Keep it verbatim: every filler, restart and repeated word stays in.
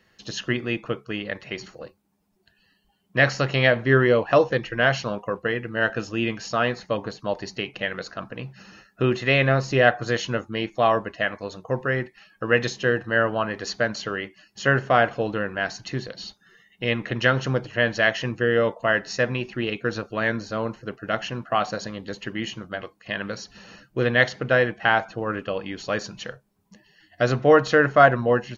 discreetly, quickly, and tastefully. Next, looking at Vireo Health International Incorporated, America's leading science-focused multi-state cannabis company, who today announced the acquisition of Mayflower Botanicals Incorporated, a registered marijuana dispensary certified holder in Massachusetts. In conjunction with the transaction, Vireo acquired seventy-three acres of land zoned for the production, processing, and distribution of medical cannabis, with an expedited path toward adult use licensure. As a board-certified and